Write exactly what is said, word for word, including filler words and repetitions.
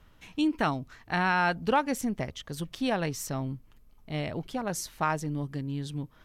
Então, uh, drogas sintéticas, o que elas são, é, o que elas fazem no organismo,